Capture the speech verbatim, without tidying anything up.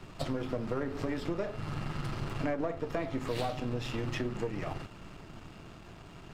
The customer's been very pleased with it, and I'd like to thank you for watching this YouTube video.